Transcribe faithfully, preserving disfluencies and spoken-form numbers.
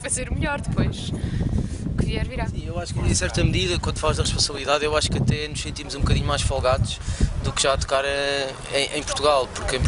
fazer o melhor depois. O que vier virá. Sim, eu acho que em certa medida, quando faz da responsabilidade, eu acho que até nos sentimos um bocadinho mais folgados do que já a tocar em, em Portugal, porque em